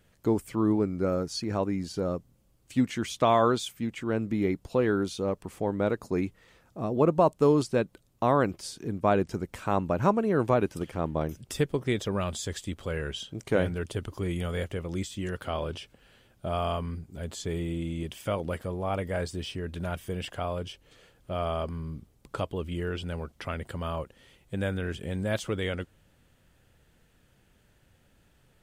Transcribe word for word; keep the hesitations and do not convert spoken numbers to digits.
go through and uh, see how these uh, future stars, future N B A players uh, perform medically. Uh, what about those that aren't invited to the Combine? How many are invited to the Combine? Typically, it's around sixty players. Okay. And they're typically, you know, they have to have at least a year of college. Um, I'd say it felt like a lot of guys this year did not finish college um, a couple of years, and then we're trying to come out. And then there's, and that's where they under.